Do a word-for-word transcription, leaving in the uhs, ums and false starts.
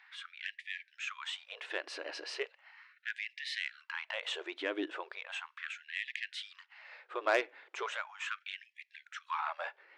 som i Antwerpen så at sige indfandt sig af sig selv, er ventesalen, der i dag, så vidt jeg ved, fungerer som personalekantine. For mig tog sig ud som endnu et Nocturama,